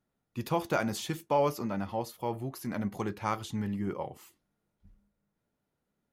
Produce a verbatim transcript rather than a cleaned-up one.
Die Tochter eines Schiffbauers und einer Hausfrau wuchs in einem proletarischen Milieu auf.